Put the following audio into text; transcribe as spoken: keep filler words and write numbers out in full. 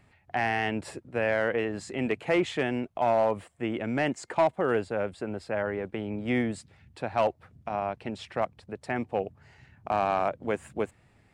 and there is indication of the immense copper reserves in this area being used to help uh, construct the temple uh, with, with